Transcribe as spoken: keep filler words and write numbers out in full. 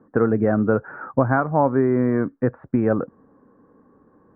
och legender. Och här har vi ett spel